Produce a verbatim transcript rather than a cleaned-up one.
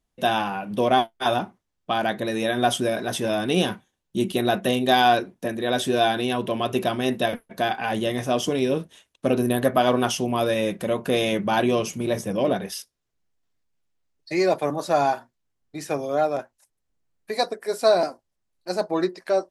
dorada para que le dieran la, ciudad- la ciudadanía. Y quien la tenga tendría la ciudadanía automáticamente acá, allá en Estados Unidos, pero tendrían que pagar una suma de creo que varios miles de dólares. Sí, la famosa visa dorada. Fíjate que esa, esa política